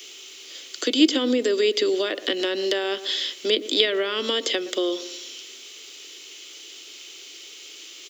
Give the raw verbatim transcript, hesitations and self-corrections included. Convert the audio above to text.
Could you tell me the way to Wat Ananda Mityarama Temple?